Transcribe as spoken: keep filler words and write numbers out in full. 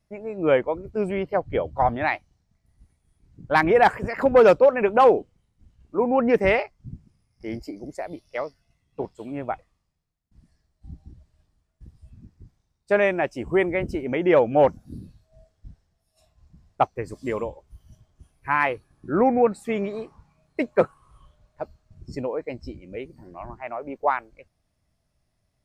những cái người có cái tư duy theo kiểu còm như này là nghĩa là sẽ không bao giờ tốt lên được đâu, luôn luôn như thế, thì anh chị cũng sẽ bị kéo tụt xuống như vậy. Cho nên là chỉ khuyên các anh chị mấy điều: một, tập thể dục điều độ; hai, luôn luôn suy nghĩ tích cực. Thấp, xin lỗi các anh chị, mấy cái thằng nó hay nói bi quan ấy.